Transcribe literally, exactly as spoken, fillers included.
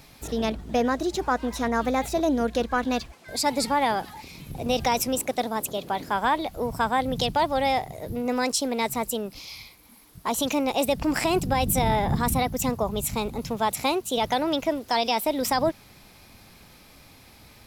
Լինել բեմադրիչը պատմության ավելացրել են նոր կերպարներ։ Շատ դժվար է ներկայացումից կտրված կերպար խաղալ ու խաղալ մի կերպար, որը նման չի մնացածին։ Այսինքն, այս դեպքում խենթ, բայց հասարակության կողմից ընդունված խենթ, իրականում ինքը կարելի ասել լուսավոր